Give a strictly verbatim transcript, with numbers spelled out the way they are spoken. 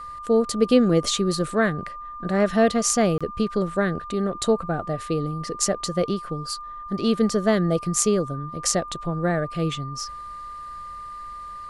For, to begin with, she was of rank, and I have heard her say that people of rank do not talk about their feelings except to their equals, and even to them they conceal them, except upon rare occasions.